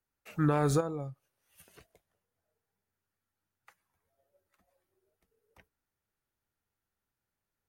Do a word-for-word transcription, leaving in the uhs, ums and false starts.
نازل.